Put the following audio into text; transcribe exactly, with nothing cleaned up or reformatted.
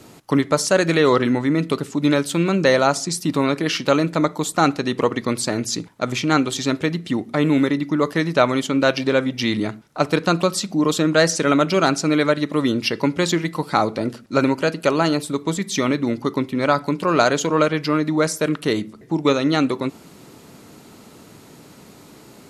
Con il passare delle ore il movimento che fu di Nelson Mandela ha assistito a una crescita lenta ma costante dei propri consensi, avvicinandosi sempre di più ai numeri di cui lo accreditavano i sondaggi della vigilia. Altrettanto al sicuro sembra essere la maggioranza nelle varie province, compreso il ricco Gauteng. La Democratic Alliance d'opposizione dunque continuerà a controllare solo la regione di Western Cape, pur guadagnando con